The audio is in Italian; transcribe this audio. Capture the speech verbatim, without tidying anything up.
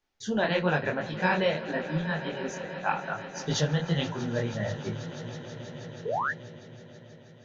Nessuna regola grammaticale ladina viene rispettata, specialmente nel coniugare i verbi.